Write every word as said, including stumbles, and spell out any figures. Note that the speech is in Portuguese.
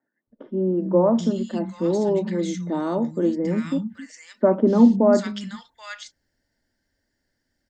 que gostam de cachorros e tal, por exemplo, só que não pode